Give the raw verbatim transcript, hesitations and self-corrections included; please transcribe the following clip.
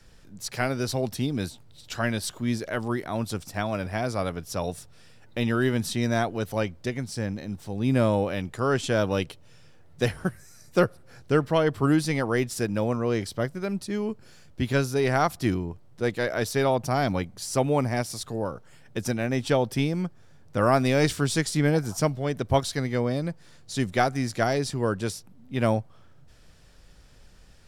it's kind of this whole team is trying to squeeze every ounce of talent it has out of itself. And you're even seeing that with like Dickinson and Foligno and Kurashev. Like they're they're they're probably producing at rates that no one really expected them to, because they have to. Like I, I say it all the time, like someone has to score. It's an N H L team. They're on the ice for sixty minutes. At some point, the puck's going to go in. So you've got these guys who are just, you know,